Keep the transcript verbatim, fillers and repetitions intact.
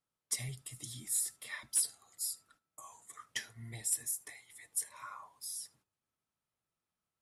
Take these capsules over to Missus David's house.